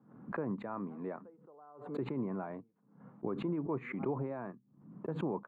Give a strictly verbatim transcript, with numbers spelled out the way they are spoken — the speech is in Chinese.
更加明亮。这些年来，我经历过许多黑暗，但是我